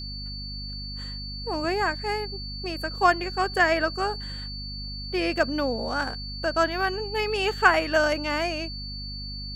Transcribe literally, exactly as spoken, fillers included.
หนูก็อยากให้มีสักคนที่เข้าใจแล้วก็ดีกับหนูอะแต่ตอนนี้มันไม่มีใครเลยไง